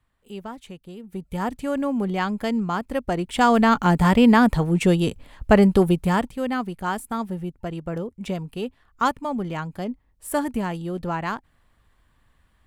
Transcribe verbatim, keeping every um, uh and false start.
એવા છે કે વિદ્યાર્થીઓનું મૂલ્યાંકન માત્ર પરીક્ષાઓના આધારે ના થવું જોઈએ, પરંતુ વિદ્યાર્થીઓના વિકાસના વિવિધ પરિબળો જેમ કે આત્મમૂલ્યાંકન, સહધ્યાયીઓ દ્વારા